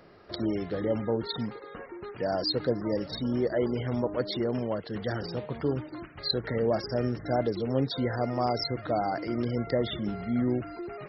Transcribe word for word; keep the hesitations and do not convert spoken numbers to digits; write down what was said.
ke garin Bauchi da suka ziyarci ainihin makwaciyarmu wato jihar Sokoto suka yi wasan sada zumunci har ma suka ainihin tashi biyu